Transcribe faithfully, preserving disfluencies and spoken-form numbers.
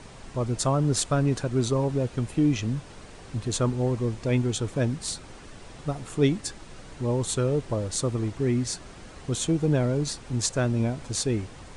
By the time the Spaniards had resolved their confusion into some order of dangerous offence, that fleet, well served by a southerly breeze, was through the Narrows and standing out to sea.